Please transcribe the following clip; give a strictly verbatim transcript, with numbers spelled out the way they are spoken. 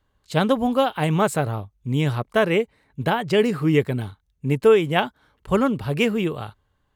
ᱪᱟᱸᱫᱳ ᱵᱚᱸᱜᱟ ᱟᱭᱢᱟ ᱥᱟᱨᱦᱟᱣ ᱱᱤᱭᱟᱹ ᱦᱟᱯᱛᱟ ᱨᱮ ᱫᱟᱜ ᱡᱟᱹᱲᱤ ᱦᱩᱭ ᱟᱠᱟᱱᱟ ᱾ ᱱᱤᱛᱚᱜ ᱤᱧᱟᱹᱜ ᱯᱷᱚᱞᱚᱱ ᱵᱷᱟᱜᱮ ᱦᱩᱭᱩᱜᱼᱟ ᱾